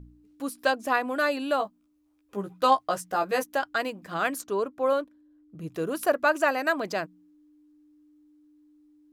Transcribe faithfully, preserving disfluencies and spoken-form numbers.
पुस्तक जाय म्हूण आयिल्लों, पूण तो अस्ताव्यस्त आनी घाण स्टोर पळोवन भितरूच सरपाक जालेंना म्हज्यान.